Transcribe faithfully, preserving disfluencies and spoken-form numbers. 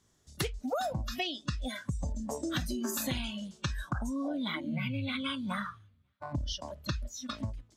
Groovy. How do you say? Oh la la la la la la.